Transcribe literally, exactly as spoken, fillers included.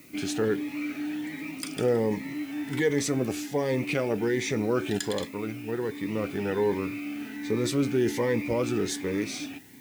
to start um, getting some of the fine calibration working properly. Why do I keep knocking that over? So this was the fine positive space.